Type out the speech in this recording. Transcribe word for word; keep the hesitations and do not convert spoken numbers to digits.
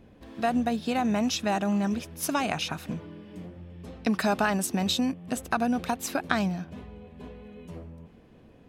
werden bei jeder Menschwerdung nämlich zwei erschaffen. Im Körper eines Menschen ist aber nur Platz für eine.